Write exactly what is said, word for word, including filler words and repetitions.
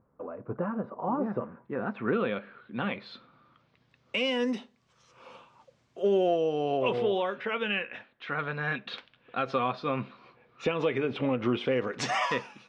way, but that is awesome. Yeah, yeah, that's really a, nice. And oh, a full art Trevenant. Trevenant. That's awesome. Sounds like it's one of Drew's favorites.